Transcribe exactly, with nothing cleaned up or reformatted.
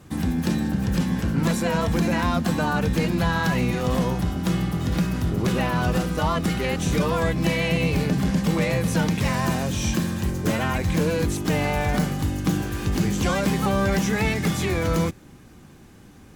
Myself without the thought of denial, without a thought to get your name, with some cash that I could spare. Please join me for a drink or two.